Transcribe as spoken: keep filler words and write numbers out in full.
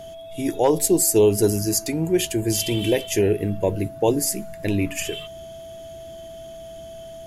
He also serves as a distinguished visiting lecturer in public policy and leadership.